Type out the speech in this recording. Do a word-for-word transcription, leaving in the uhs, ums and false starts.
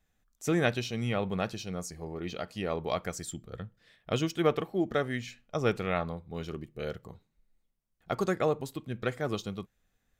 Celý natešený alebo natešená si hovoríš, aký alebo aká si super a že už to iba trochu upravíš a zajtra ráno môžeš robiť pé erko. Ako tak ale postupne prechádzaš tento